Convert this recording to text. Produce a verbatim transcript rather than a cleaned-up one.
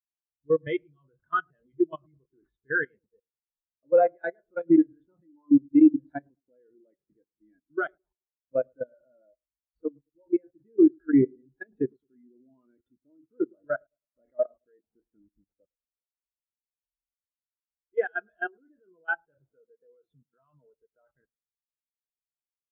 we're making all this content. We do want people to experience it. But I, I guess what I mean is there's nothing wrong with being the type of player who likes to get to the end. Right. But uh, so what we have to do is create incentives for you to want to keep going through, like, right. like our upgrade systems and stuff. Yeah, I, I alluded in the last episode that there was some drama with the Doctor